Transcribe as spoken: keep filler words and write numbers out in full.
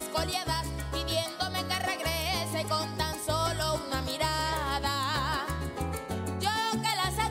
escoliedad, pidiéndome que regrese con tan solo una mirada.